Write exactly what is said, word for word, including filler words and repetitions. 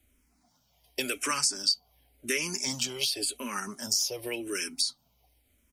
In the process, Dane injures his arm and several ribs.